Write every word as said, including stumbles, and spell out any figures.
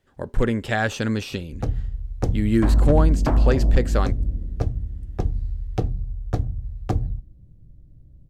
or putting cash in a machine. You use coins to place picks on